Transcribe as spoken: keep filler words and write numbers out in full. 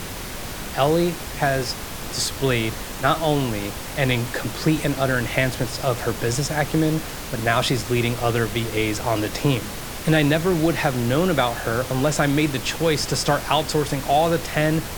Ellie has displayed not only an complete and utter enhancements of her business acumen, but now she's leading other V As on the team. And I never would have known about her unless I made the choice to start outsourcing all the ten